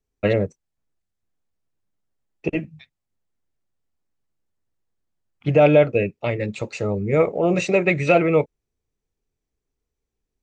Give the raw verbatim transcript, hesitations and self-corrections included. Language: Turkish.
Ay, evet. De- Giderler de aynen çok şey olmuyor. Onun dışında bir de güzel bir nokta.